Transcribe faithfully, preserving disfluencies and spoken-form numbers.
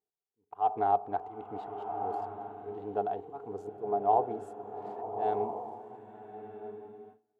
Partner habe, nach dem ich mich richten muss. Was würde ich denn dann eigentlich machen? Was sind so meine Hobbys? Ähm